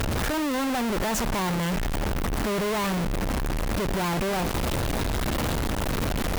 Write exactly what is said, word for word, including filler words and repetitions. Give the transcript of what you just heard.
พรุ่งนี้วันหยุดราชการนะรู้หรือยังหยุดยาวด้วย